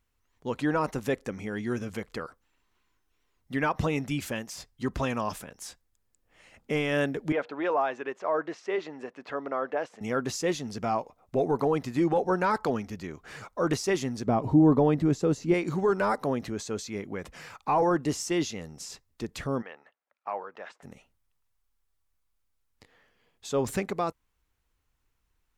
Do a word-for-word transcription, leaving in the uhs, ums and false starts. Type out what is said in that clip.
Look, you're not the victim here. You're the victor. You're not playing defense. You're playing offense. And we have to realize that it's our decisions that determine our destiny, our decisions about what we're going to do, what we're not going to do, our decisions about who we're going to associate, who we're not going to associate with. Our decisions determine our destiny. So think about